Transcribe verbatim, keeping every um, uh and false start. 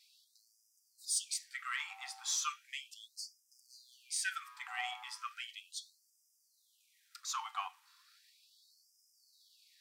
Sixth degree is the submediant. Seventh degree is the leading tone. So we've got